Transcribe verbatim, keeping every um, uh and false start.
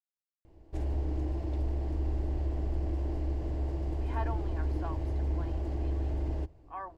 We had only ourselves to blame, Haley. Our